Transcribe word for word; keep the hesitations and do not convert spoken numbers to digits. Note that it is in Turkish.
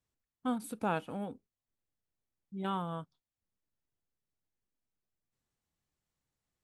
Ha, süper. O ya